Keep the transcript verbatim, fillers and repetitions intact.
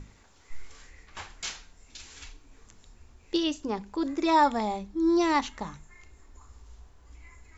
песня кудрявая няшка